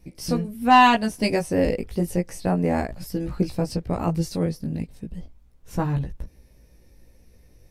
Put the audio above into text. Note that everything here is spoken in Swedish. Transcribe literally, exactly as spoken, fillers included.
Det såg mm. världens snyggaste glittersexrandiga kostym med skyltfönster på Other Stories nu när jag gick förbi. Så härligt.